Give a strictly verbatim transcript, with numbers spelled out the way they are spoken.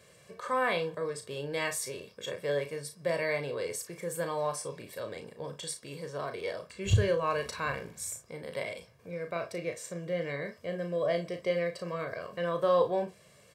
crying or was being nasty, which I feel like is better anyways, because then I'll also be filming. It won't just be his audio. Usually a lot of times in a day. We're about to get some dinner, and then we'll end at dinner tomorrow. And although it won't